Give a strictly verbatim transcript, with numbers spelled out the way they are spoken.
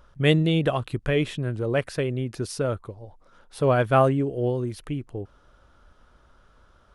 Men need occupation and Alexei needs a circle, so I value all these people.